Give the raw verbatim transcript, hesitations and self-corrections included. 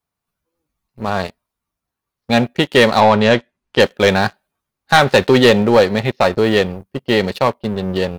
ไม่งั้นพี่เกมเอาอันเนี้ยเก็บเลยนะห้ามใส่ตู้เย็นด้วยไม่ให้ใส่ตู้เย็นพี่เกมชอบกินเย็น